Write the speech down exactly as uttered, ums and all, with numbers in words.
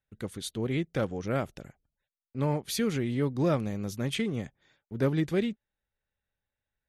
истории того же автора. Но все же ее главное назначение — удовлетворить